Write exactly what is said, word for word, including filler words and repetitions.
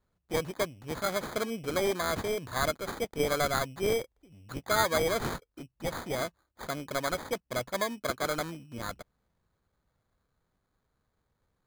इत्यधिकद्विसहस्रं जुलै मासे भारतस्य केरलराज्ये जिका वैरस् इत्यस्य संक्रमणस्य प्रथमं प्रकरणं ज्ञातम्।